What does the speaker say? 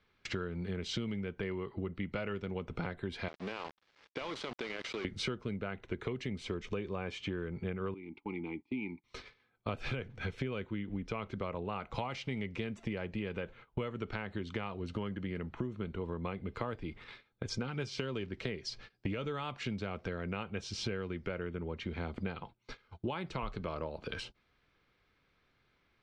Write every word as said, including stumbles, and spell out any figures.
and, and assuming that they w- would be better than what the Packers have now. That was something actually circling back to the coaching search late last year and, and early in twenty nineteen uh, that I, I feel like we, we talked about a lot, cautioning against the idea that whoever the Packers got was going to be an improvement over Mike McCarthy. That's not necessarily the case. The other options out there are not necessarily better than what you have now. Why talk about all this?